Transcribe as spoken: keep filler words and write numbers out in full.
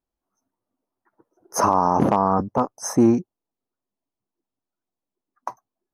茶飯得斯